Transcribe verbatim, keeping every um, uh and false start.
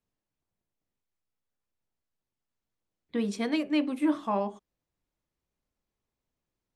对，以前那那部剧好，